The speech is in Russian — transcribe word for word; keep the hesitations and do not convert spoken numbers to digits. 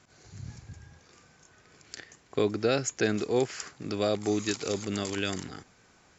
когда standoff два будет обновлено